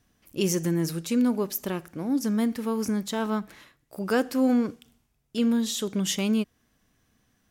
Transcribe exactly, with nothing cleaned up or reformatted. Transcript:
И за да не звучи много абстрактно, за мен това означава, когато имаш отношение